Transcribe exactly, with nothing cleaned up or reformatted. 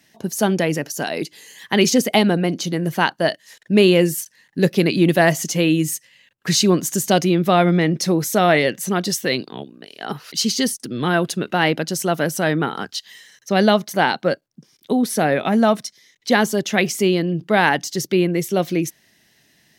of Sunday's episode. And it's just Emma mentioning the fact that Mia's looking at universities because she wants to study environmental science. And I just think, oh, Mia, she's just my ultimate babe. I just love her so much. So I loved that. But also I loved Jazza, Tracy and Brad just being this lovely